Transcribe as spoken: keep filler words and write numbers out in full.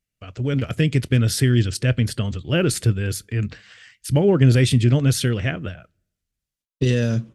out the window. I think it's been a series of stepping stones that led us to this. In small organizations, you don't necessarily have that. Yeah.